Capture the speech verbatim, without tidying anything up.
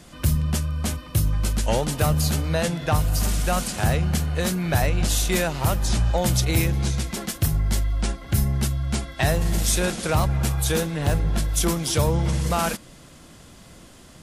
Omdat men dacht dat hij een meisje had onteerd. En ze trapten hem toen zomaar